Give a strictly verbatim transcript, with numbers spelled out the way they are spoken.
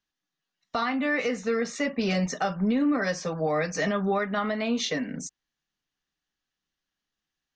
Finder is the recipient of numerous awards and award nominations.